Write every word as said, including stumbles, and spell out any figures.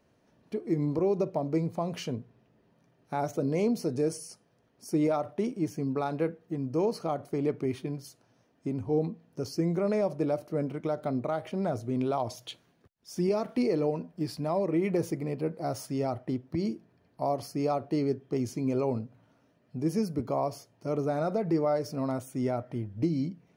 to improve the pumping function. As the name suggests, C R T is implanted in those heart failure patients in whom the synchrony of the left ventricular contraction has been lost. C R T alone is now redesignated as C R T P or C R T with pacing alone. This is because there is another device known as C R T D